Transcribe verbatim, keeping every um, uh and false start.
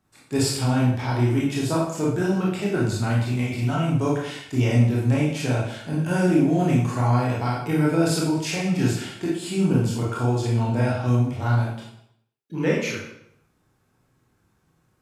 This time, Paddy reaches up for Bill McKibben's nineteen eighty-nine book, The End of Nature, an early warning cry about irreversible changes that humans were causing on their home planet. Nature